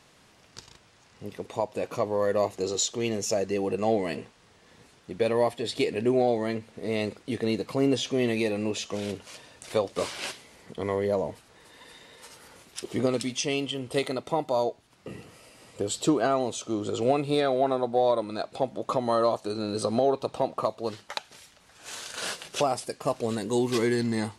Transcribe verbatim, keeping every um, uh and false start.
You can pop that cover right off. There's a screen inside there with an O-ring. You're better off just getting a new O-ring, and you can either clean the screen or get a new screen filter on a Riello. If you're going to be changing, taking the pump out, there's two Allen screws. There's one here, one on the bottom, and that pump will come right off. And there's a motor to pump coupling, plastic coupling that goes right in there.